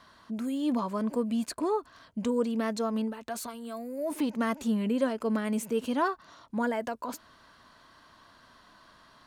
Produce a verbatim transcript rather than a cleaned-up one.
दुई भवनको बिचको डोरीमा जमिनबाट सयौँ फिट माथि हिँडिरहेको मानिस देखेर मलाई त कस्तो